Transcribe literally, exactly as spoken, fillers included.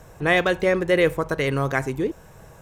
nayoɓal temedere fottata e nogas e joyyi